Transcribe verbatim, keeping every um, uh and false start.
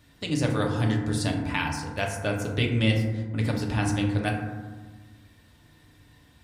Nothing is ever one hundred percent passive. That's, that's a big myth when it comes to passive income. That